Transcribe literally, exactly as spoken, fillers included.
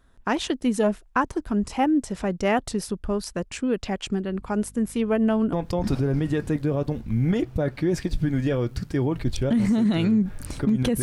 I should deserve utter contempt if I dared to suppose that true attachment and constancy were known. Entente de la médiathèque de Radon, mais pas que. Est-ce que tu peux nous dire euh, tous tes rôles que tu as dans cette euh, communauté ?